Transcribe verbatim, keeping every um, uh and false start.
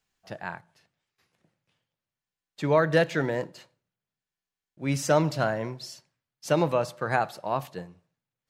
to act. To our detriment, we sometimes, some of us perhaps often,